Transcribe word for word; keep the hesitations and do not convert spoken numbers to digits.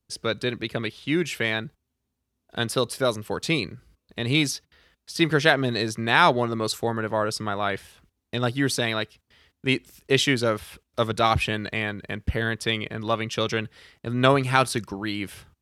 but didn't become a huge fan until two thousand fourteen. And he's Stephen Curtis Chapman is now one of the most formative artists in my life. And like you were saying, like the issues of of adoption and and parenting and loving children and knowing how to grieve